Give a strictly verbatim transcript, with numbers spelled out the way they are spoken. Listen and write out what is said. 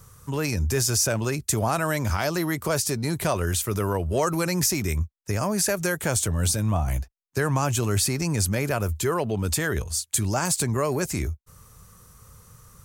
Assembly and disassembly to honoring highly requested new colors for their award-winning seating, they always have their customers in mind. Their modular seating is made out of durable materials to last and grow with you.